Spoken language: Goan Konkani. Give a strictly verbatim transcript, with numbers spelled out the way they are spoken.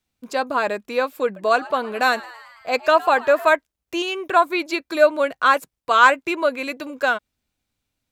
आमच्या भारतीय फुटबॉल पंगडान एकाफाटोफाट तीन ट्रॉफी जिखल्यो म्हूण आज पार्टी म्हगेली तुमकां.